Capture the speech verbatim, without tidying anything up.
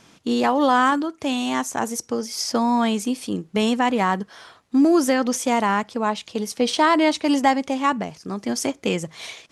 E ao lado tem as, as exposições, enfim, bem variado. Museu do Ceará, que eu acho que eles fecharam e acho que eles devem ter reaberto, não tenho certeza.